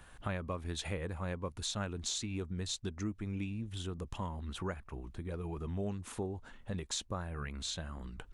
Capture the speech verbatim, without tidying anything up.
High above his head, high above the silent sea of mist, the drooping leaves of the palms rattled together with a mournful and expiring sound.